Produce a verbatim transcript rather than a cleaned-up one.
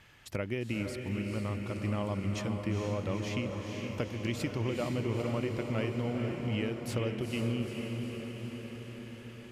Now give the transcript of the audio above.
tragédií, vzpomeňme na kardinála Vincentiho a další, tak když si tohle dáme dohromady, tak najednou je celé to dění